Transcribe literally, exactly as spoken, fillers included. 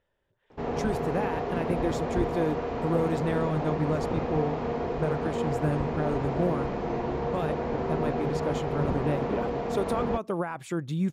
truth to that, and I think there's some truth to the road is narrow and there'll be less people that are Christians than rather than more, but that might be a discussion for another day. Yeah. So talk about the rapture. Do you